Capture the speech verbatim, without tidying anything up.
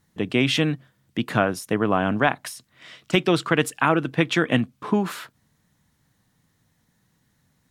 litigation because they rely on Rex. Take those credits out of the picture and poof,